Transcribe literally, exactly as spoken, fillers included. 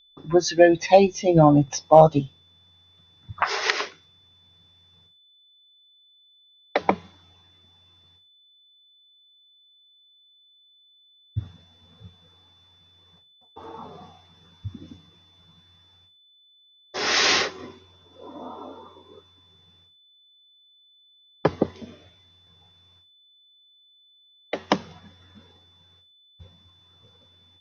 was rotating on its body.